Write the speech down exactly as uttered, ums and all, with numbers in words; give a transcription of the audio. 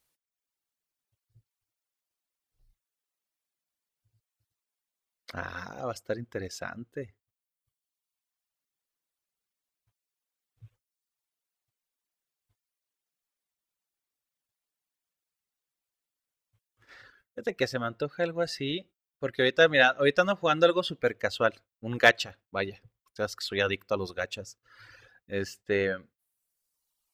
Ah, va a estar interesante. Fíjate que se me antoja algo así, porque ahorita, mira, ahorita ando jugando algo súper casual, un gacha, vaya, sabes que soy adicto a los gachas. Este,